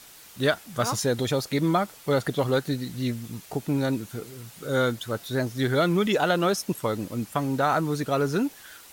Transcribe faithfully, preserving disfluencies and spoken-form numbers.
Ja, was Ja? es ja durchaus geben mag. Oder es gibt auch Leute, die, die gucken dann, äh, die hören nur die allerneuesten Folgen und fangen da an, wo sie gerade sind